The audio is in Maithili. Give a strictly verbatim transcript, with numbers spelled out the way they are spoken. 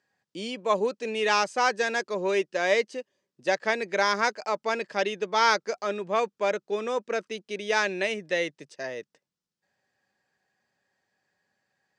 ई बहुत निराशाजनक होइत अछि जखन ग्राहक अपन खरीदबाक अनुभव पर कोनो प्रतिक्रिया नहि दैत छथि।